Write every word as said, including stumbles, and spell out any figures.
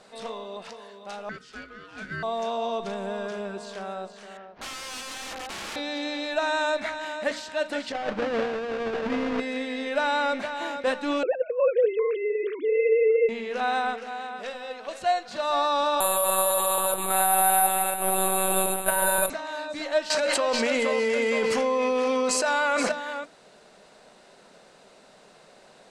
تو آبشم میرم عشق تو کرده میرم به دور میرم ای حسین جان من بی عشق تو میپوسم